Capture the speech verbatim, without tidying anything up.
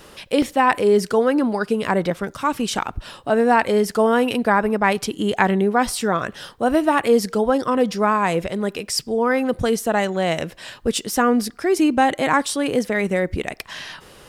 If that is going and working at a different coffee shop, whether that is going and grabbing a bite to eat at a new restaurant, whether that is going on a drive and like exploring the place that I live, which sounds crazy, but it actually is very therapeutic.